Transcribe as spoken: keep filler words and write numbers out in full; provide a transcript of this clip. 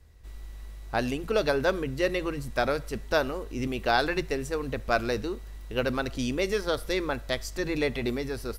ఆ లింక్లోకి వెళ్దాం. Mid journey గురించి తర్వాత చెప్తాను. ఇది మీకు ఆల్రెడీ తెలిసే ఉంటే పర్లేదు. ఇక్కడ మనకి ఇమేజెస్ వస్తాయి, మన టెక్స్ట్ రిలేటెడ్ ఇమేజెస్ వస్తాయి.